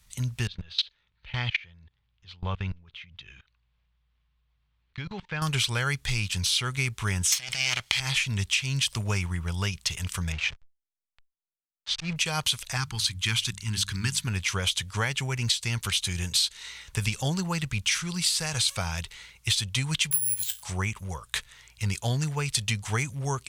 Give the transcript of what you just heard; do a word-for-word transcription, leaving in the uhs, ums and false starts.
In business, passion is loving what you do. Google founders Larry Page and Sergey Brin say they had a passion to change the way we relate to information. Steve Jobs of Apple suggested in his commencement address to graduating Stanford students that the only way to be truly satisfied is to do what you believe is great work. And the only way to do great work